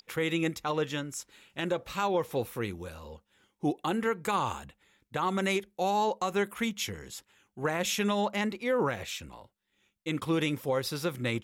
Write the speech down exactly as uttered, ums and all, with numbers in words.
trading intelligence, and a powerful free will, who under God dominate all other creatures, rational and irrational, including forces of nature